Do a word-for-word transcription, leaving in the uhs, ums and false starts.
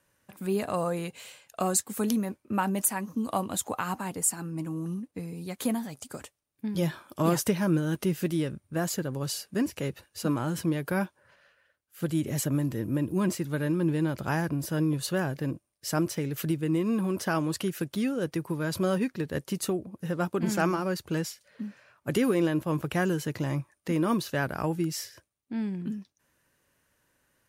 ved at, øh, at skulle forlige med, mig med tanken om at skulle arbejde sammen med nogen, øh, jeg kender rigtig godt. Mm. Ja, og ja. også det her med, at det er fordi, jeg værdsætter vores venskab så meget, som jeg gør. Fordi, altså, men, men uanset hvordan man vender og drejer den, så er den jo svær, den samtale. Fordi veninden, hun tager måske for givet, at det kunne være smadret hyggeligt, at de to var på den mm. samme arbejdsplads. Mm. Og det er jo en eller anden form for kærlighedserklæring. Det er enormt svært at afvise. Mm.